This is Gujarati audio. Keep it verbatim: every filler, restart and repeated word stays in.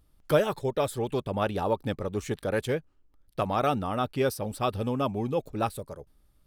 કયા ખોટા સ્રોતો તમારી આવકને પ્રદૂષિત કરે છે? તમારા નાણાકીય સંસાધનોના મૂળનો ખુલાસો કરો.